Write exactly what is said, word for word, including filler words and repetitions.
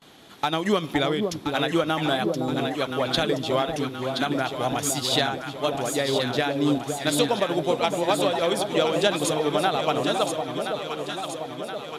Anaujua mpira wetu, anajua namna ya anajua kuwa challenge watu, namna ya kuhamasisha watu wajae uwanjani. Na sio kwamba watu hawezi kuja uwanjani kwa sababu Manara, hapana. Unaweza